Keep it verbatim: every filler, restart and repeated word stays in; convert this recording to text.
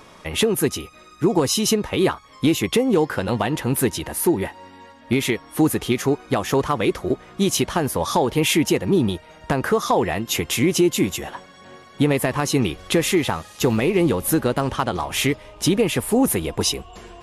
战胜自己，如果悉心培养，也许真有可能完成自己的夙愿。于是夫子提出要收他为徒，一起探索昊天世界的秘密，但柯浩然却直接拒绝了，因为在他心里，这世上就没人有资格当他的老师，即便是夫子也不行。